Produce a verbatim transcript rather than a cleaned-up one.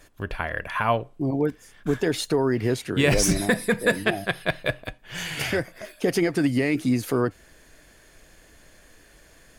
retired. How well, with with their storied history. Yes. I mean, I, and, uh, they're catching up to the Yankees for